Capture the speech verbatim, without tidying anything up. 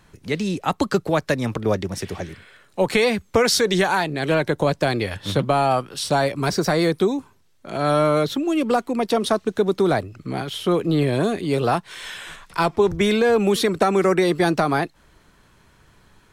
Jadi apa kekuatan yang perlu ada masa tu, Halim? Okey, persediaan adalah kekuatan dia. Mm-hmm. Sebab saya, masa saya tu uh, semuanya berlaku macam satu kebetulan. Maksudnya ialah apabila musim pertama Roda Impian tamat,